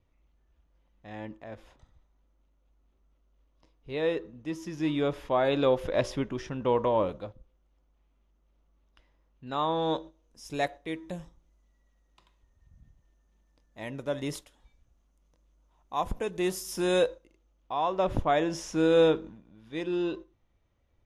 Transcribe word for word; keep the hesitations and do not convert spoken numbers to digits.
and F. Here this is your file of s v tuition dot org. Now select it and the list. After this uh, all the files uh, will